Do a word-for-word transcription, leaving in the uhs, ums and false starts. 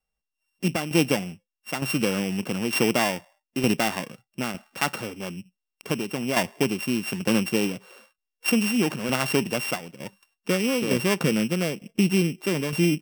一般这种伤势的人，我们可能会休到一个礼拜好了，那他可能特别重要或者是什么等等之类的，甚至是有可能会让他休比较少的哦。对，因为有时候可能真的，毕竟这种东西